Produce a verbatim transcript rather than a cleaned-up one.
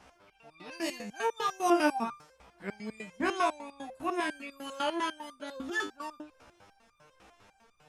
Nimesema nimesema kwani walamu tazetu